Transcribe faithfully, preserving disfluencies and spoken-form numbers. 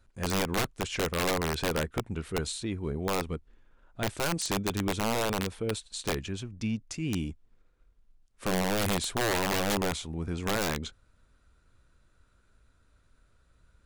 As he had worked the shirt all over his head, I couldn't at first see who he was, but I fancied that he was a man in the first stages of D T. From the way he swore while he wrestled with his rags.